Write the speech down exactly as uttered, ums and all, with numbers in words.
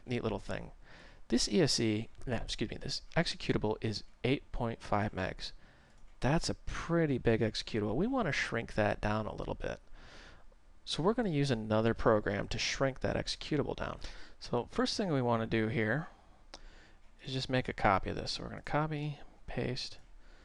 neat little thing. This E S C, nah, excuse me, this executable is eight point five megs. That's a pretty big executable. We want to shrink that down a little bit. So we're going to use another program to shrink that executable down. So first thing we want to do here is just make a copy of this. So we're going to copy, paste,